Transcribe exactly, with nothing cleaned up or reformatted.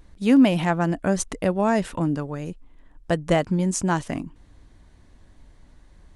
You may have unearthed a wife on the way, but that means nothing.